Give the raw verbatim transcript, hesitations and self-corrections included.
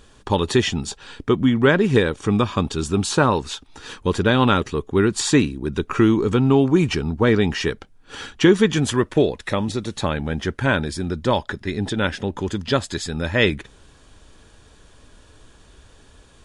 politicians, but we rarely hear from the hunters themselves. Well, today on Outlook, we're at sea with the crew of a Norwegian whaling ship. Joe Fidgen's report comes at a time when Japan is in the dock at the International Court of Justice in The Hague.